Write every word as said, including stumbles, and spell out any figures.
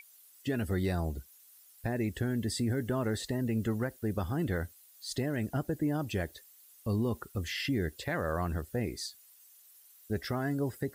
Jennifer yelled. Patty turned to see her daughter standing directly behind her, staring up at the object, a look of sheer terror on her face. The triangle fixed